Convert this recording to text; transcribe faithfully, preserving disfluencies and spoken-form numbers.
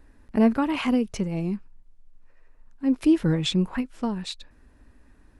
and I've got a headache today. I'm feverish and quite flushed.